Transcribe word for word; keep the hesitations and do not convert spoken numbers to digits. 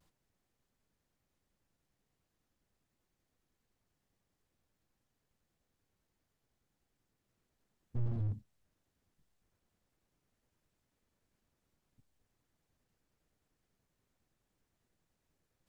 Mm.